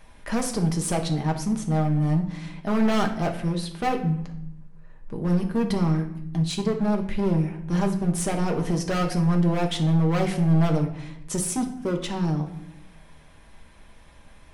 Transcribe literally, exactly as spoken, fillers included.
accustomed to such an absence now and then, and were not at first frightened. But when it grew dark, and she did not appear, the husband set out with his dogs in one direction and the wife in another, to seek their child.